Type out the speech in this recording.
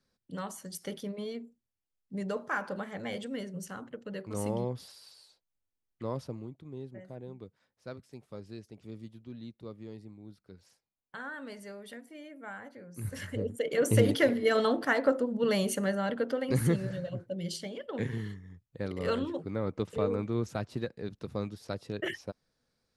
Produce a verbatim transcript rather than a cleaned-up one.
Nossa, de ter que me, me dopar, tomar remédio mesmo, sabe? Pra poder conseguir. Nossa. Nossa, muito mesmo, Péssimo. caramba. Sabe o que você tem que fazer? Você tem que ver vídeo do Lito, Aviões e Músicas. Ah, mas eu já vi vários. Eu sei, eu sei que avião não cai com a turbulência, mas na hora que eu tô lá em cima e o negócio tá mexendo, É eu lógico. não. Não, eu tô Eu, falando sátira, eu tô falando sátira,